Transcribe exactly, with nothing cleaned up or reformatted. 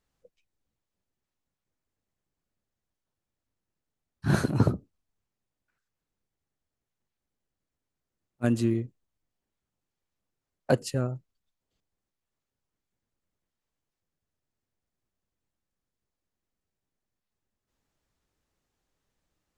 हाँ जी। अच्छा।